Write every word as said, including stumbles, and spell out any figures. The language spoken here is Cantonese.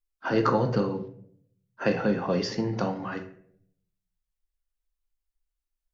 喺嗰度係去海鮮檔買